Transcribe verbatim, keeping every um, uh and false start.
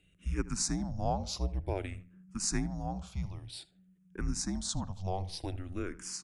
He had the same long, slender body, the same long feelers, and the same sort of long, slender legs.